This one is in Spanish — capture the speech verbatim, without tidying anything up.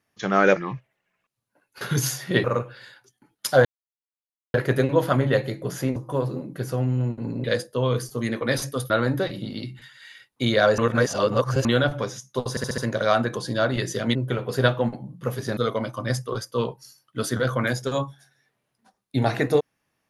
funcionaba la, ¿no? Sí. A ver, que tengo familia que cocina, que son, mira, esto, esto viene con esto, finalmente, y, y a veces organizados, ¿no? Reuniones, pues todos se encargaban de cocinar y decían, miren, que lo cocinan como profesional, lo comes con esto, esto lo sirves con esto, y más que todo,